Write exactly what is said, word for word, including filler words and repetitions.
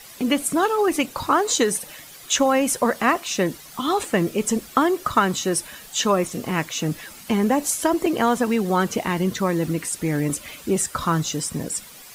And it's not always a conscious choice or action. Often it's an unconscious choice and action. And that's something else that we want to add into our living experience is consciousness.